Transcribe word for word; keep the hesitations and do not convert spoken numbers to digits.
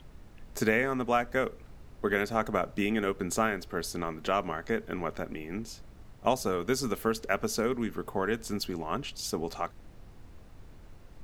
Today on The Black Goat, we're going to talk about being an open science person on the job market and what that means. Also, this is the first episode we've recorded since we launched, so we'll talk